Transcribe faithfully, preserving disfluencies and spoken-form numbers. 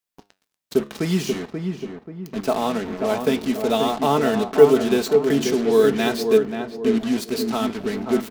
to please you and to honor you. God, I thank you for the honor and the privilege it is to preach your word, and ask that you would use this time to bring good